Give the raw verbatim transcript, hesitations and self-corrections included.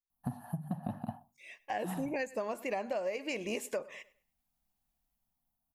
Así nos estamos tirando, David, listo.